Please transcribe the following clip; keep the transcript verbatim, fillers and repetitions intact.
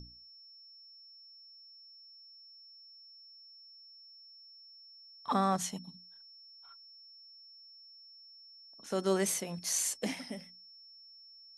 Ah, sim. Os adolescentes.